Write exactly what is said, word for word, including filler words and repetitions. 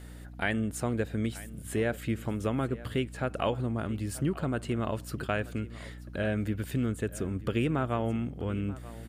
Ein Song, der für mich sehr viel vom Sommer geprägt hat, auch nochmal um dieses Newcomer-Thema aufzugreifen. Ähm, wir befinden uns jetzt so im Bremer Raum und